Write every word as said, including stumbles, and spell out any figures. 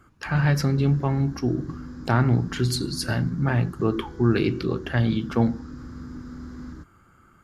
他还曾经帮助达努之子在麦格图雷德战役中